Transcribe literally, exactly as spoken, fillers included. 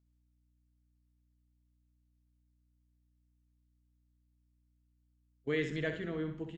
Pues mira que uno ve un poquito